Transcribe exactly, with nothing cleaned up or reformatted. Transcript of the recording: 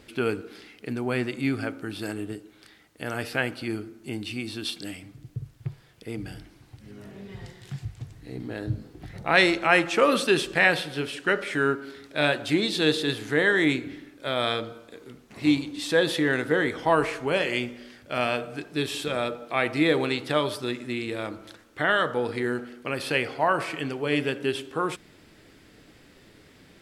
stood in the way that you have presented it. And I thank you in Jesus' name. Amen. Amen. Amen. I, I chose this passage of Scripture. Uh, Jesus is very, uh, he says here in a very harsh way, uh, th- this uh, idea when he tells the, the um, parable here, when I say harsh in the way that this person